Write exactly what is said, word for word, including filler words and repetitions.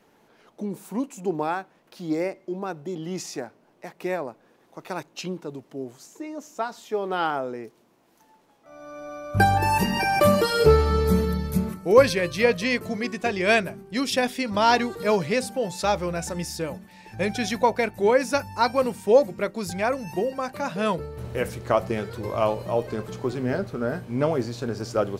com frutos do mar, que é uma delícia. É aquela, com aquela tinta do povo. Sensacional! Hoje é dia de comida italiana e o chefe Mário é o responsável nessa missão. Antes de qualquer coisa, água no fogo para cozinhar um bom macarrão. É ficar atento ao, ao tempo de cozimento, né? Não existe a necessidade de